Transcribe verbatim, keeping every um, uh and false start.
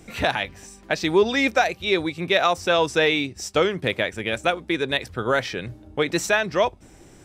pickaxe. Actually, we'll leave that here. We can get ourselves a stone pickaxe, I guess. That would be the next progression. Wait, does sand drop?